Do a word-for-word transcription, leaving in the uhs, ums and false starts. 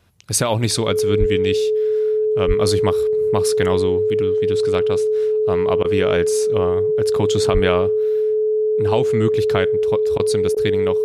Ist ja auch nicht so, als würden wir nicht, ähm, also ich mach, mach's genauso, wie du wie du es gesagt hast, ähm, aber wir als, äh, als Coaches haben ja einen Haufen Möglichkeiten, tr- trotzdem das Training noch